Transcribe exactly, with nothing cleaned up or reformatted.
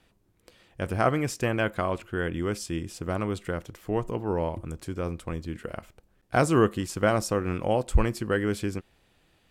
After having a standout college career at U S C, Savannah was drafted fourth overall in the two thousand twenty-two draft. As a rookie, Savannah started in all twenty-two regular season